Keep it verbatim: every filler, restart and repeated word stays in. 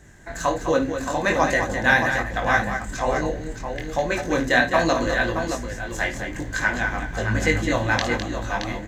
เขาควรเขาไม่พอใจผมได้นะครับแต่ว่าเขาเขาเขาไม่ควรจะต้องระเบิดอารมณ์ใส่ใส่ทุกครั้งอะครับผมไม่ใช่ที่รองรับที่ของเขา